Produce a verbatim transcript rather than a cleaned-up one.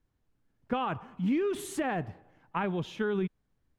God, you said, I will surely